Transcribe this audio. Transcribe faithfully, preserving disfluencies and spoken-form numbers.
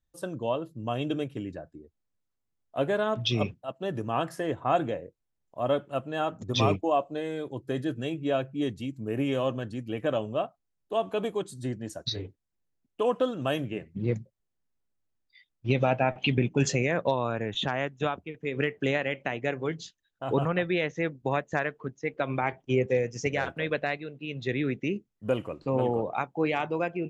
Percent golf mind में खेली जाती है। अगर आप अप, अपने दिमाग से हार गए और अपने आप दिमाग को आपने उत्तेजित नहीं किया कि ये जीत मेरी है और मैं जीत लेकर आऊंगा, तो आप कभी कुछ जीत नहीं सकते। Total mind game. ये ये बात आपकी बिल्कुल सही है। और शायद जो आपके फेवरेट प्लेयर है टाइगर वुड्स, उन्होंने भी ऐसे बहुत सारे खुद से कमबैक किए थे, जैसे कि आपने भी बताया कि उनकी इंजरी हुई थी। बिल्कुल। तो बिल्कुल। आपको याद होगा कि